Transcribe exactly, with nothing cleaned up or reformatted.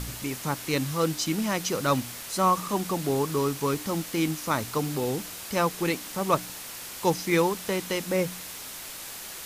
bị phạt tiền hơn chín mươi hai triệu đồng do không công bố đối với thông tin phải công bố theo quy định pháp luật. Cổ phiếu tê tê bê